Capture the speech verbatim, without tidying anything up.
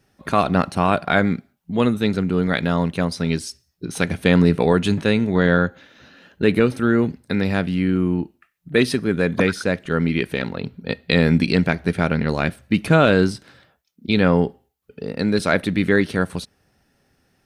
caught, not taught. I'm one of the things I'm doing right now in counseling is it's like a family of origin thing where they go through and they have you basically they dissect your immediate family and the impact they've had on your life because, you know, and this I have to be very careful.